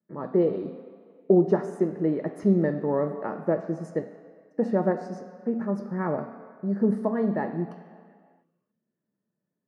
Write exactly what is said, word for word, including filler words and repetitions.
might be, or just simply a team member or a virtual assistant, especially our virtual assistant, three pounds per hour. You can find that. You